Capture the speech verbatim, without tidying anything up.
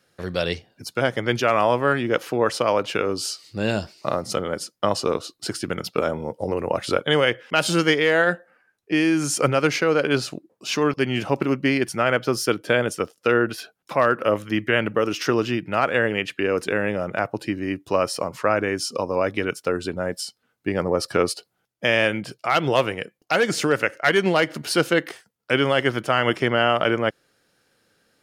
everybody. It's back. And then John Oliver, you got four solid shows yeah. on Sunday nights. Also sixty minutes, but I'm the only one who watches that. Anyway, Masters of the Air is another show that is shorter than you'd hope it would be. It's nine episodes instead of ten. It's the third part of the Band of Brothers trilogy, not airing on H B O. It's airing on Apple T V Plus on Fridays, although I get it Thursday nights, being on the West Coast. And I'm loving it. I think it's terrific. I didn't like The Pacific. I didn't like it at the time it came out. I didn't like